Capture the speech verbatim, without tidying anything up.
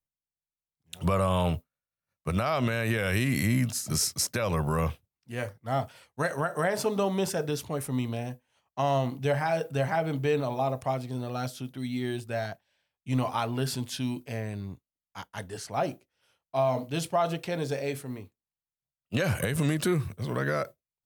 But um, but nah, man, yeah, he he's stellar, bro. Yeah, nah, R- R- Ransom don't miss at this point for me, man. Um, there ha- there haven't been a lot of projects in the last two three years that you know I listened to and I, I dislike. Um, this project, Ken, is an A for me. Yeah, A for me too. That's what I got.